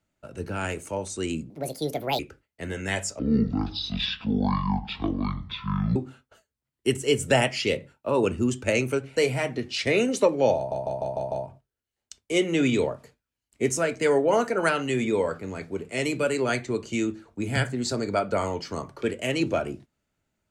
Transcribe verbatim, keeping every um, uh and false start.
uh, the guy falsely was accused of rape, and then that's oh, that's the story you're telling too. It's it's that shit. Oh, and who's paying for it? They had to change the law in New York. It's like they were walking around New York and like, would anybody like to accuse? We have to do something about Donald Trump. Could anybody?